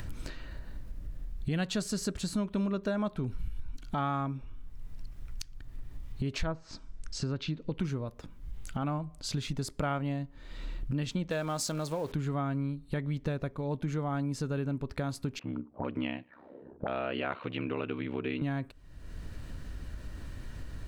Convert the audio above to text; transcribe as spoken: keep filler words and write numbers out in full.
Je na čase se přesunout k tomuhle tématu a je čas se začít otužovat. Ano, slyšíte správně. Dnešní téma jsem nazval otužování. Jak víte, tak o otužování se tady ten podcast točí hodně. Já chodím do ledové vody nějak